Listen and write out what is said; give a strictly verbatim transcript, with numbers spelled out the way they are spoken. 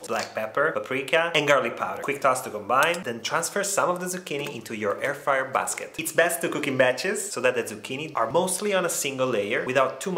black pepper, paprika, and garlic powder. Quick toss to combine, then transfer some of the zucchini into your air fryer basket. It's best to cook in batches so that the zucchini are mostly on a single layer without too